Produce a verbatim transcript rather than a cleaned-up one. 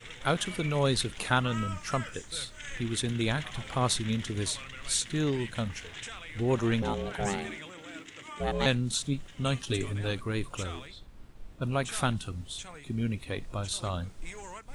Out of the noise of cannon and trumpets, he was in the act of passing into this still country, bordering on the grave, where men sleep nightly in their grave clothes, and like phantoms communicate by sign.